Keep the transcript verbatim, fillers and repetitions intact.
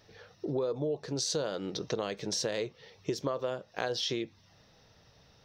were more concerned than I can say. His mother, as she